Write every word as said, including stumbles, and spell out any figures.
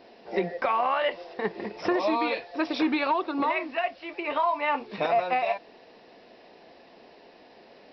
C'est calé! Ça, c'est chez Biron, tout le monde? L'exode chez Biron, man!